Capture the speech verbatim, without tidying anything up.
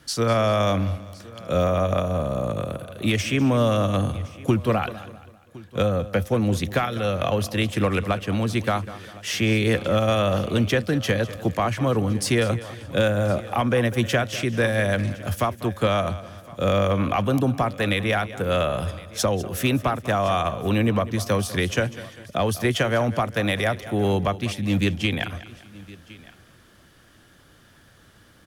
să uh, ieșim uh, cultural. Uh, pe fond muzical, uh, austriecilor le place muzica și uh, încet, încet, cu pași mărunți, uh, am beneficiat și de faptul că Uh, având un parteneriat uh, sau fiind partea Uniunii Baptiste Austriece, austriecii aveau un parteneriat cu baptiștii din Virginia.